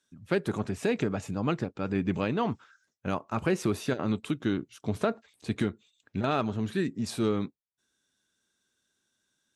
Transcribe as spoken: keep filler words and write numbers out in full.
En fait, quand tu es sec, bah, c'est normal que tu n'as pas des, des bras énormes. Alors après, c'est aussi un autre truc que je constate, c'est que là, mon musclé, il se...